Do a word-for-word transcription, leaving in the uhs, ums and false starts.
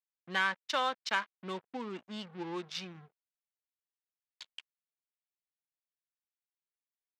na-acha ọcha n'okpuru ígwè ojii.